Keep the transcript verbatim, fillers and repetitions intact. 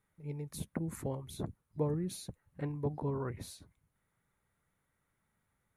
In its two forms, Boris and Bogoris.